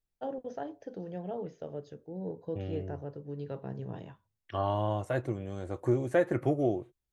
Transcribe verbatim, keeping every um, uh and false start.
따로 사이트도 운영을 하고 있어가지고 음. 거기에다가도 문의가 많이 와요. 아, 사이트를 운영해서 그 사이트를 보고